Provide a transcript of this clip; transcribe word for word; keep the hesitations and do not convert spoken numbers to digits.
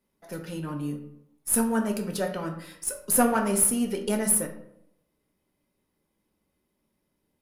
their pain on you, someone they can project on, someone they see the innocent